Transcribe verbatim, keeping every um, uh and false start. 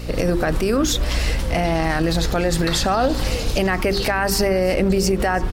educatius eh, a les escoles bressol. En aquest cas eh, hem visitat